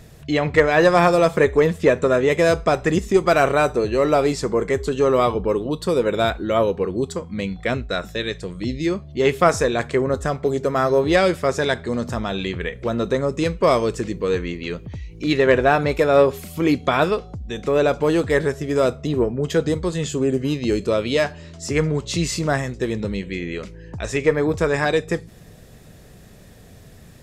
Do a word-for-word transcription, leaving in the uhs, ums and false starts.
Y aunque haya bajado la frecuencia, todavía queda Patricio para rato. Yo os lo aviso, porque esto yo lo hago por gusto. De verdad, lo hago por gusto. Me encanta hacer estos vídeos. Y hay fases en las que uno está un poquito más agobiado y fases en las que uno está más libre. Cuando tengo tiempo hago este tipo de vídeos. Y de verdad me he quedado flipado de todo el apoyo que he recibido activo. Mucho tiempo sin subir vídeos y todavía sigue muchísima gente viendo mis vídeos. Así que me gusta dejar este